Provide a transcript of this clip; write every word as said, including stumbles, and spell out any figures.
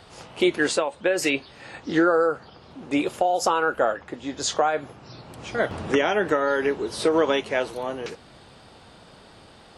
keep yourself busy. You're the Falls Honor Guard. Could you describe? Sure. The Honor Guard, it was, Silver Lake has one.